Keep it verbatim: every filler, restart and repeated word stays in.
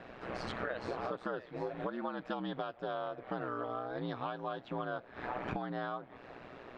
This is Chris. So Chris, what do you want to tell me about uh, the Predator? Uh, any highlights you want to point out?